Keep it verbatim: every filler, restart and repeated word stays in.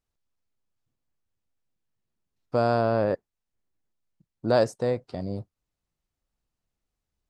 ف لا، استاك يعني.